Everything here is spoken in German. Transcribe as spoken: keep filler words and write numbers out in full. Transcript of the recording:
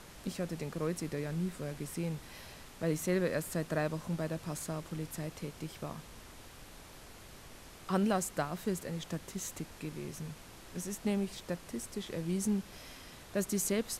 Ich hatte den Kreuzeder ja nie vorher gesehen, weil ich selber erst seit drei Wochen bei der Passauer Polizei tätig war. Anlass dafür ist eine Statistik gewesen. Es ist nämlich statistisch erwiesen, dass die selbst